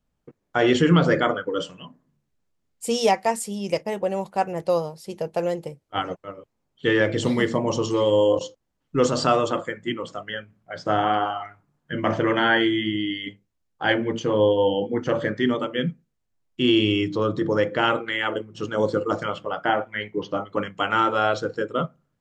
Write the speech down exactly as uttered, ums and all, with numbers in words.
Ahí sois más de carne por eso, ¿no? Sí, acá sí, de acá le ponemos carne a todo, sí, totalmente. Claro, claro. Sí, aquí son muy famosos los, los asados argentinos también. Está, en Barcelona hay, hay mucho, mucho argentino también y todo el tipo de carne, abre muchos negocios relacionados con la carne, incluso también con empanadas, etcétera.